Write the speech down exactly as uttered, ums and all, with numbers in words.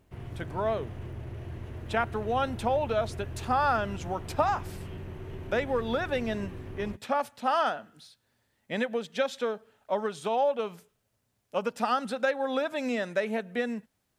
to grow. Chapter one told us that times were tough. They were living in, in tough times. And it was just a, a result of, of the times that they were living in. They had been